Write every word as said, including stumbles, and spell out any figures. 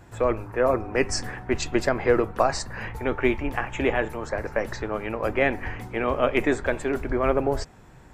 It's all, they're all myths which which I'm here to bust. You know, creatine actually has no side effects. You know, you know, again, you know, uh, it is considered to be one of the most